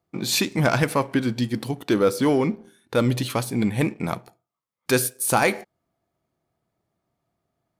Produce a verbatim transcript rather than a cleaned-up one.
schick mir einfach bitte die gedruckte Version, damit ich was in den Händen habe. Das zeigt